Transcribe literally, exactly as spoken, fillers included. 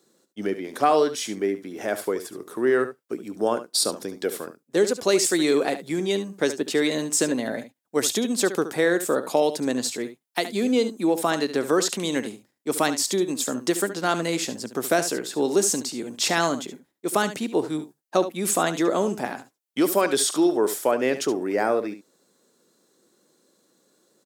You may be in college, you may be halfway through a career, but you want something different. There's a place for you at Union Presbyterian Seminary, where students are prepared for a call to ministry. At Union, you will find a diverse community. You'll find students from different denominations and professors who will listen to you and challenge you. You'll find people who help you find your own path. You'll find a school where financial reality